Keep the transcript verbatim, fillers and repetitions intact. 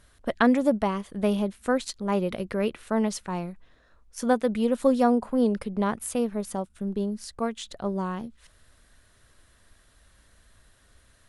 but under the bath they had first lighted a great furnace fire, so that the beautiful young queen could not save herself from being scorched alive.